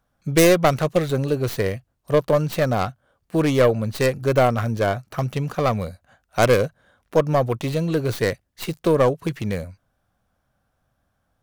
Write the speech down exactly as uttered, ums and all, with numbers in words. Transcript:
बे बान्थाफोरजों लोगोसे रतन सेनआ पुरीयाव मोनसे गोदान हानजा थामथिम खालामो आरो पद्मावतीजों लोगोसे चित्तौड़आव फैफिनो।